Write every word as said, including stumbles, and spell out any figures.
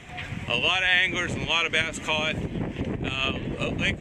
A lot of anglers and a lot of bass caught. Uh, Lake